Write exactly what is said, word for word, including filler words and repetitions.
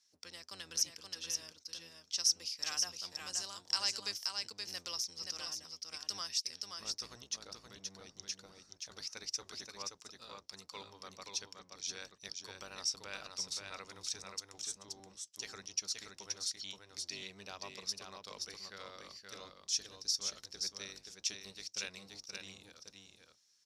úplně jako nemrzí, jako protože, protože čas bych ráda tam omezila, ale jakoby, ale jakoby nebyla jsem za to ráda. Jak to máš ty? Jak to máš? Ale to honička, to honička, jednička. Já bych tady chtěl poděkovat, poděkovat paní Kolombové Barče, protože jako bere na sebe, a to musím na rovinu přiznat, spoustu těch rodičovských povinností, kdy mi dává prostor na to, abych dělal všechny ty svoje aktivity, včetně těch tréninků, který